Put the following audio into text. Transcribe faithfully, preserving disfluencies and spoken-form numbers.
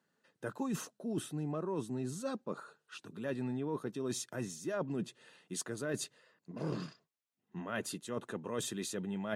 Такой вкусный морозный запах, что, глядя на него, хотелось озябнуть и сказать «бррр». Мать и тетка бросились обнимать